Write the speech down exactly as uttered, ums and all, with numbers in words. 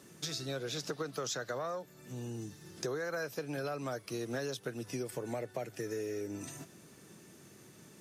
Sí, señores, este cuento se ha acabado. Te voy a agradecer en el alma que me hayas permitido formar parte de,